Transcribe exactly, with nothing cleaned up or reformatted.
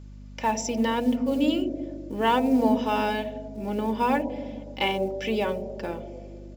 Kasinadhuni, Ram Manohar and Priyanka.